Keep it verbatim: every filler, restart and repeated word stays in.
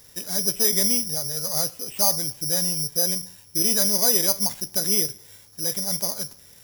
هذا شيء جميل، يعني الشعب السوداني المسالم يريد أن يغير، يطمح في التغيير، لكن أن